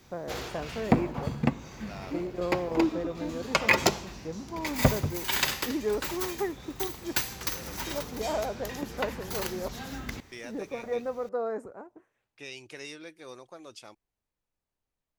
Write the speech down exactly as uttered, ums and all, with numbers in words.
para chance de ir, pues. Pero, pero me dio risa, que montate. Y yo, la piada, te gusta eso, por Dios. Fíjate yo corriendo que, por todo eso. ¿Ah? Qué increíble que uno cuando chamo